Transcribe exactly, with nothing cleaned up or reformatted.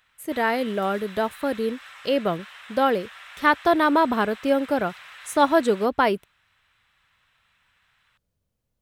ରାୟ lord Dufferin ଏବଂ ଦଳେ ଖ୍ୟାତନାମା ଭାରତୀୟଙ୍କର ସହଯୋଗ ପାଇ